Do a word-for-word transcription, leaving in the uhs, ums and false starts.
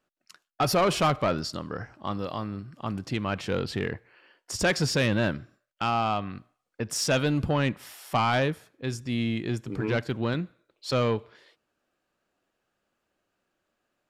So I was shocked by this number on the on on the team I chose here. It's Texas A and M. Um, it's seven point five is the is the mm-hmm. projected win. So